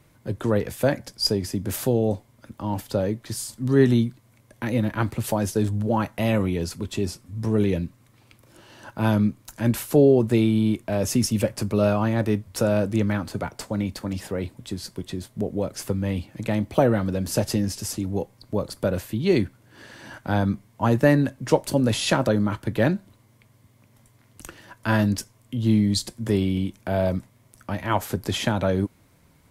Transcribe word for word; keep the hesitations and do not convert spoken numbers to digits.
a great effect. So you can see before and after, it just really, you know, amplifies those white areas, which is brilliant. Um, and for the uh, C C Vector Blur, I added uh, the amount to about twenty, twenty-three, which is which is what works for me. Again, play around with them settings to see what works better for you. Um, I then dropped on the shadow map again and used the, um, I alphaed the shadow